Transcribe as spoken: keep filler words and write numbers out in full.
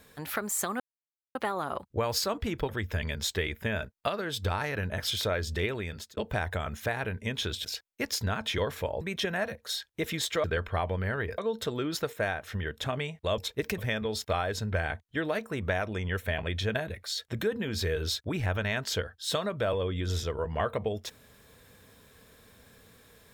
from Sono Bello. While some people eat everything and stay thin, others diet and exercise daily and still pack on fat in inches. It's not your fault. It'll be genetics. If you struggle with their problem area, struggle to lose the fat from your tummy, lumps, it can handle thighs and back, you're likely battling your family genetics. The good news is we have an answer. Sono Bello uses a remarkable t-